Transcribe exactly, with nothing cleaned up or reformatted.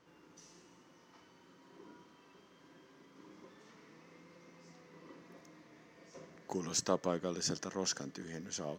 Kuulostaa paikalliselta roskan tyhjennysautomalta.